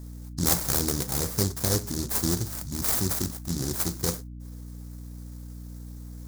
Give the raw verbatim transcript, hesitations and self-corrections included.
Nach einem Aufenthalt in Fürth widmete sie Joseph